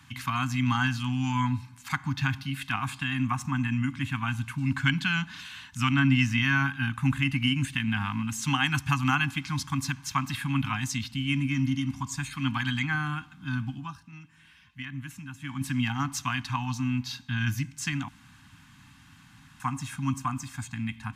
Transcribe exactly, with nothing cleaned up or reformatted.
die quasi mal so fakultativ darstellen, was man denn möglicherweise tun könnte, sondern die sehr äh, konkrete Gegenstände haben. Und das ist zum einen das Personalentwicklungskonzept zwanzig fünfunddreißig. Diejenigen, die den Prozess schon eine Weile länger äh, beobachten, werden wissen, dass wir uns im Jahr zweitausendsiebzehn auf zwanzig fünfundzwanzig verständigt hatten.